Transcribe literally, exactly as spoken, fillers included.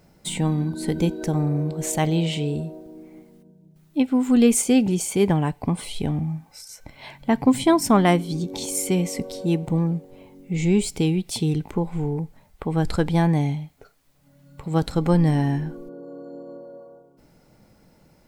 se détendre, s'alléger. Et vous vous laissez glisser dans la confiance. La confiance en la vie qui sait ce qui est bon, juste et utile pour vous, pour votre bien-être, pour votre bonheur.